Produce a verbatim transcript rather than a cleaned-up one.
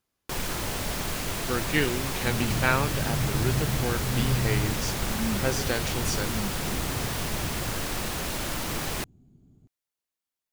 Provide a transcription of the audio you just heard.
Burgoon can be found at the Rutherford B. Hayes Presidential Center.